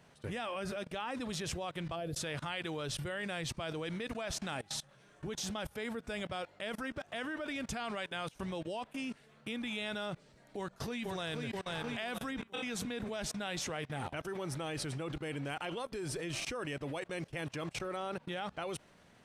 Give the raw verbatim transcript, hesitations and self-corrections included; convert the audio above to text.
Yeah, it was a guy that was just walking by to say hi to us. Very nice, by the way. Midwest nice, which is my favorite thing about every, everybody in town right now is from Milwaukee, Indiana, or Cleveland. Or Cleveland. Everybody is Midwest nice right now. Everyone's nice. There's no debate in that. I loved his, his shirt. He had the White Men Can't Jump shirt on. Yeah. That was